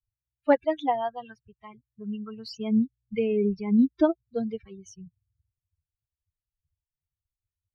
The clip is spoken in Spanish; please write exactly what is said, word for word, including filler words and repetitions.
Fue trasladada al Hospital Domingo Luciani de El Llanito, donde falleció.